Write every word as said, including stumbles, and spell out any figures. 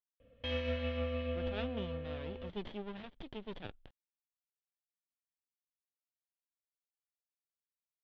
What I mean, Mary, is that you will have to give it up.